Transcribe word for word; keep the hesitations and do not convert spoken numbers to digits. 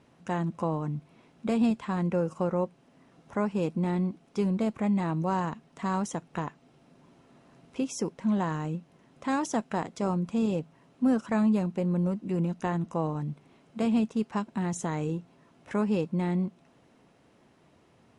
การก่อนได้ให้ทานโดยเคารพเพราะเหตุนั้นจึงได้พระนามว่าท้าวสักกะภิกษุทั้งหลายท้าวสักกะจอมเทพเมื่อครั้งยังเป็นมนุษย์อยู่ในการก่อนได้ให้ที่พักอาศัยเพราะเหตุนั้น